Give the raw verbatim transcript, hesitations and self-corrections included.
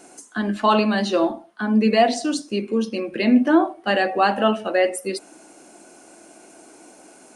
En foli major, amb diversos tipus d'impremta per a quatre alfabets distints.